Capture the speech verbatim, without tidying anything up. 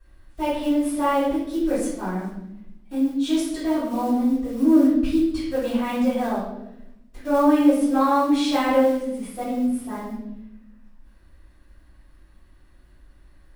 I came inside the keeper's farm, and just at that moment the moon peeped from behind a hill, throwing its long shadows as the setting sun.